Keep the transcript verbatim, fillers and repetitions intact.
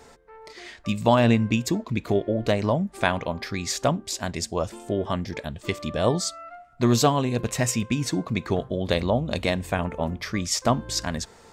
The violin beetle can be caught all day long, found on tree stumps, and is worth four hundred fifty bells. The Rosalia batesi beetle can be caught all day long, again found on tree stumps, and is